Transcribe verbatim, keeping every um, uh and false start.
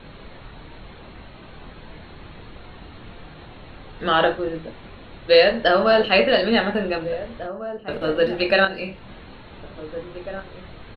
ما اعرفوش ده. بجد هو الحاجات الالماني عامه جامده. بجد هو الحاجات بتهزري بيتكلم عن ايه؟ بتهزري بيتكلم عن ايه؟